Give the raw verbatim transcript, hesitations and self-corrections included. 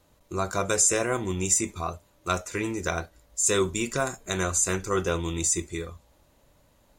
La cabecera municipal, La Trinidad, se ubica en el centro del municipio.